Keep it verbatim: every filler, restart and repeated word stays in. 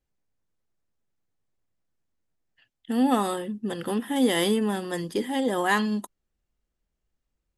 Đúng rồi, mình cũng thấy vậy nhưng mà mình chỉ thấy đồ ăn